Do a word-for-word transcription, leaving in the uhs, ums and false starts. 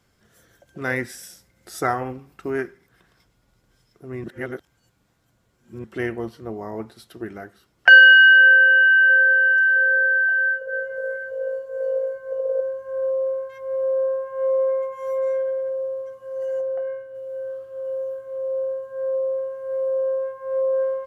nice sound to it. I mean, to get it and play it once in a while just to relax.